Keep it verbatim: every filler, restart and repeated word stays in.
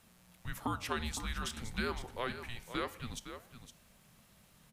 We've heard Chinese leaders condemn I P theft in the